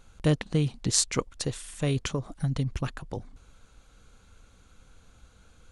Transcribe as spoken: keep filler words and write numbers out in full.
Deadly, destructive, fatal, and implacable.